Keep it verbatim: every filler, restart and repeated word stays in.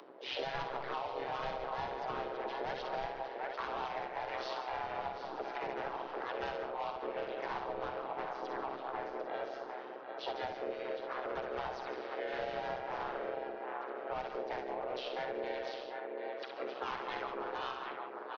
Ich